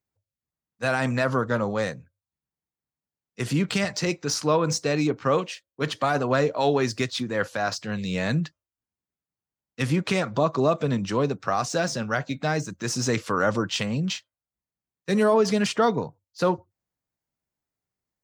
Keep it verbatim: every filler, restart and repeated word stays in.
that I'm never going to win. If you can't take the slow and steady approach, which, by the way, always gets you there faster in the end, if you can't buckle up and enjoy the process and recognize that this is a forever change, then you're always going to struggle. So